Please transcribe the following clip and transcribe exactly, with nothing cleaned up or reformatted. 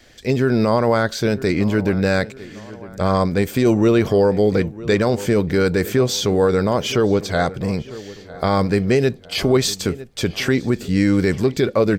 Injured in an auto accident, they injured their neck. Um, they feel really horrible. They they don't feel good. They feel sore. They're not sure what's happening. Um, they've made a choice to, to treat with you. They've looked at other